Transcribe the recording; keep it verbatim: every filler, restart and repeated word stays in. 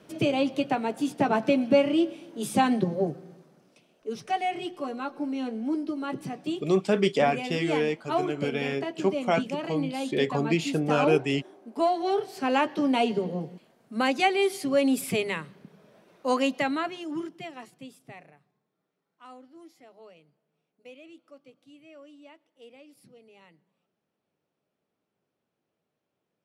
erailketa matxista baten berri izan dugu. Euskal Herriko emakumeon mundu martxatik bunun tabii ki erkeğe göre, kadına göre çok farklı kondisyonları değil. Gogor salatu nahi dugu. Maialen zuen izena, hogeita hamabi urte Gasteiztarra. Haurdun zegoen, bere bikotekide ohiak erail zuenean.